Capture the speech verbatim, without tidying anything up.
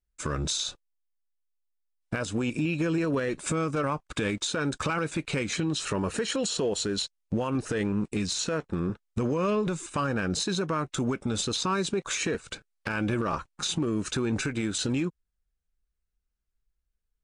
As we eagerly await further updates and clarifications from official sources, one thing is certain: the world of finance is about to witness a seismic shift, and Iraq's move to introduce a new